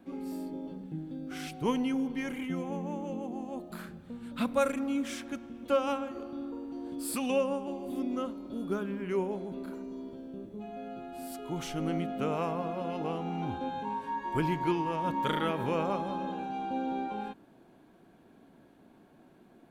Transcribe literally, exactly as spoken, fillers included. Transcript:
что не уберег, а парнишка таял, словно уголек. Скошена металлом полегла трава,